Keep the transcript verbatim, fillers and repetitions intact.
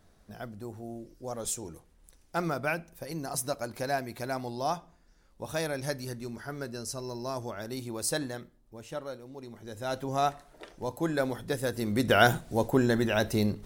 عبده ورسوله. أما بعد، فإن أصدق الكلام كلام الله، وخير الهدي هدي محمد صلى الله عليه وسلم، وشر الأمور محدثاتها، وكل محدثة بدعة، وكل بدعة